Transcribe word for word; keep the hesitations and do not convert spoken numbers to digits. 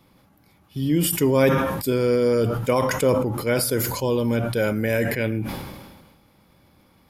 He used to write the Doctor Progressive column at the American